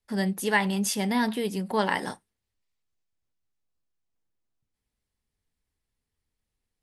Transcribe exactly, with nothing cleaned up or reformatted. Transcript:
可能几百年前那样就已经过来了。